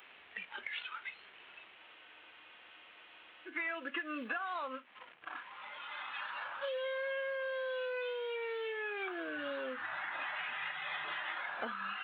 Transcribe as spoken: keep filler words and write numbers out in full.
They understood me. The field can dance.